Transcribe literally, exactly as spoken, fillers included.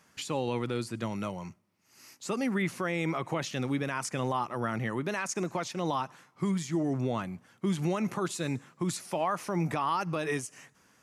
soul over those that don't know him. So let me reframe a question that we've been asking a lot around here. We've been asking the question a lot, who's your one? Who's one person who's far from God but is